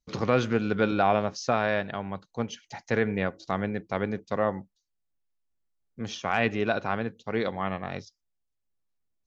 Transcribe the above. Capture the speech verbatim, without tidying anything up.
ما تاخدهاش بال... بال... على نفسها يعني، او ما تكونش بتحترمني او بتعاملني بتعاملني بطريقه مش عادي، لا تعاملني بطريقه معينه انا عايزها.